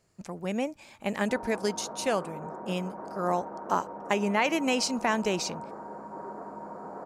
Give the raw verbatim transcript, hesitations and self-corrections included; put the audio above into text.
for women and underprivileged children in Girl Up, a United Nations foundation